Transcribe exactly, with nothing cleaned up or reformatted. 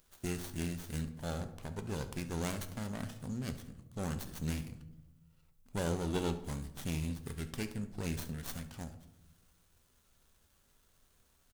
This is, in all probability, the last time I shall mention Florence's name. Dwell a little upon the change that had taken place in her psychology.